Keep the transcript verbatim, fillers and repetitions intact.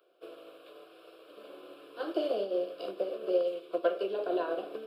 Antes de, de compartir la palabra,